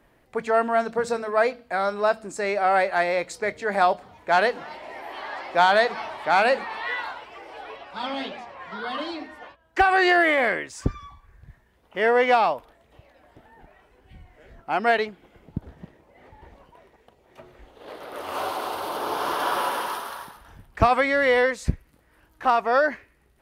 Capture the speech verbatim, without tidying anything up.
Put your arm around the person on the right, on the left, and say, all right, I expect your help. Got it? Got it? Got it? All right, you ready? Cover your ears. Here we go. I'm ready. Cover your ears. Cover.